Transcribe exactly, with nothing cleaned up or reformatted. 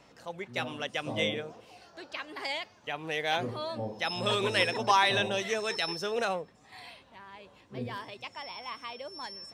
Không biết châm là châm gì đâu. Tôi châm thiệt. Châm thiệt hả? Hương. Châm hương cái này là có bay lên thôi chứ không có châm xuống đâu. Rồi, bây giờ thì chắc có lẽ là hai đứa mình